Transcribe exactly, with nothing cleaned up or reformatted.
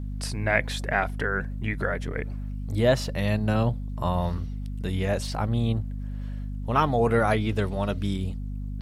next after you graduate? Yes and no. Um, the yes, I mean, when I'm older, I either want to be